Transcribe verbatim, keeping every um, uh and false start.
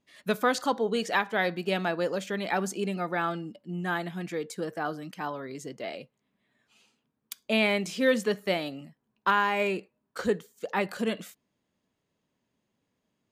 The first couple of weeks after I began my weight loss journey, I was eating around nine hundred to one thousand calories a day. And here's the thing. I could, I couldn't